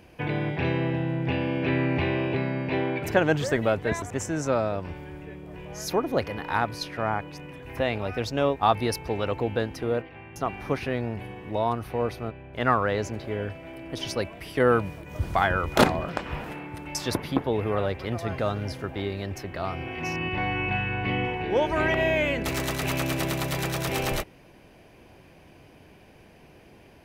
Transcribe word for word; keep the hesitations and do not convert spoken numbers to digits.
What's kind of interesting about this is this is um, sort of like an abstract thing. Like there's no obvious political bent to it. It's not pushing law enforcement. N R A isn't here. It's just like pure firepower. It's just people who are like into guns for being into guns. Wolverine!